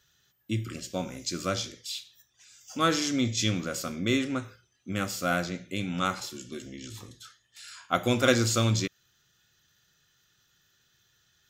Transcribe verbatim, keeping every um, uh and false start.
e principalmente exageros. Nós desmentimos essa mesma mensagem em março de dois mil e dezoito. A contradição de